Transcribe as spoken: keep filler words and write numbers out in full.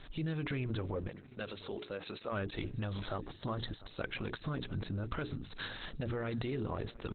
He never dreamed of women, never sought their society, never felt the slightest sexual excitement in their presence, never idealized them,